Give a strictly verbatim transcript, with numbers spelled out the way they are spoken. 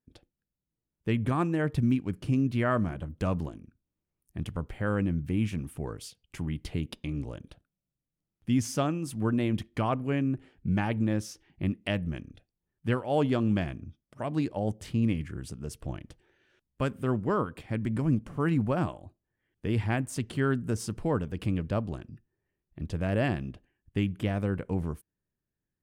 They'd gone there to meet with King Diarmid of Dublin and to prepare an invasion force to retake England. These sons were named Godwin, Magnus, and Edmund. They're all young men, probably all teenagers at this point. But their work had been going pretty well. They had secured the support of the King of Dublin, and to that end, they'd gathered over